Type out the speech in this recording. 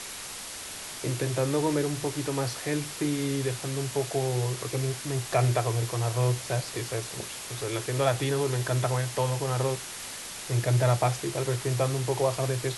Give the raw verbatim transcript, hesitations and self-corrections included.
intentando comer un poquito más healthy, dejando un poco, porque me, me encanta comer con arroz, ¿sabes? Que, ¿sabes? Pues, pues, siendo latino, pues me encanta comer todo con arroz, me encanta la pasta y tal, pero estoy intentando un poco bajar de peso